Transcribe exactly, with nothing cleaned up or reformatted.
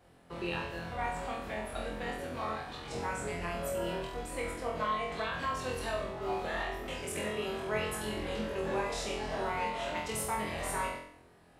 We'll be at the Rise Conference on the first of March two thousand nineteen from six till nine. Roundhouse Hotel in Bournemouth. It's going to be a great evening for the worship, prayer, and just fun and excitement.